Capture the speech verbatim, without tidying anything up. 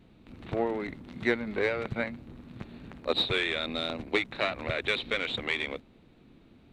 Before we get into the other thing? Let's see, and uh, we cotton, I just finished the meeting with